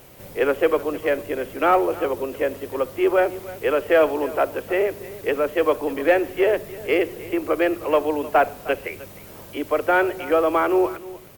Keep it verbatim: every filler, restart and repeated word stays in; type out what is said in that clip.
És la seva consciència nacional, la seva consciència col·lectiva, és la seva voluntat de ser, és la seva convivència, és simplement la voluntat de ser. I per tant, jo demano